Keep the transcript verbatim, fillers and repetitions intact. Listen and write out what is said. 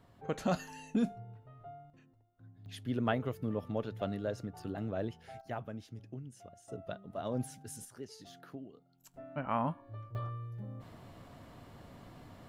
Portal. Ich spiele Minecraft nur noch modded, Vanilla ist mir zu langweilig. Ja, aber nicht mit uns, weißt du. Bei, bei uns ist es richtig cool. Ja.